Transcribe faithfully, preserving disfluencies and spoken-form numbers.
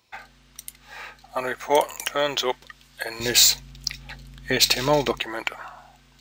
and report turns up in this H T M L document.